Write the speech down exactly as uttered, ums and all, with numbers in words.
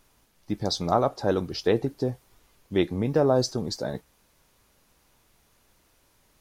Die Personalabteilung bestätigte, wegen Minderleistung ist eine